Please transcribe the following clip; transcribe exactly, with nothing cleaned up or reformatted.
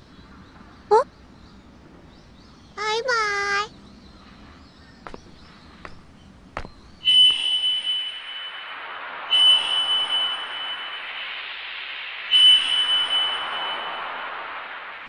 あ、バイバイ。